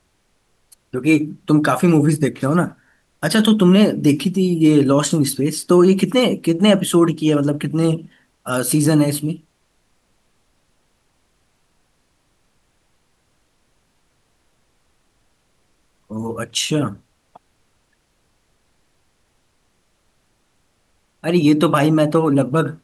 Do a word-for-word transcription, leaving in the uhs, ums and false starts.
क्योंकि तुम काफी मूवीज देखते हो ना। अच्छा, तो तुमने देखी थी ये लॉस्ट इन स्पेस, तो ये कितने कितने एपिसोड की है, मतलब कितने सीजन है इसमें? ओ अच्छा। अरे ये तो भाई मैं तो लगभग